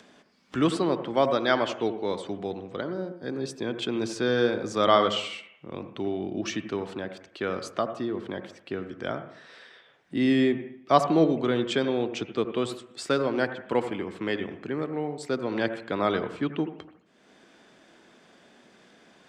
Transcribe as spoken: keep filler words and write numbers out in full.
Плюса на това да нямаш толкова свободно време е наистина, че не се заравяш до ушите в някакви такива статии, в някакви такива видеа. И аз много ограничено чета, т.е. следвам някакви профили в Medium, примерно, следвам някакви канали в YouTube.